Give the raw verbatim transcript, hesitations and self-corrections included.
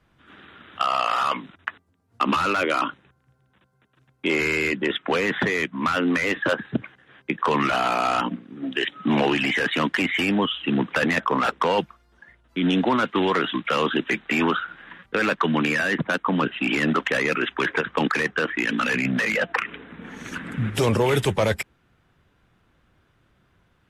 a, a Málaga, eh, después eh, más mesas, y con la movilización que hicimos simultánea con la C O P, y ninguna tuvo resultados efectivos. Entonces la comunidad está como exigiendo que haya respuestas concretas y de manera inmediata. Don Roberto, para que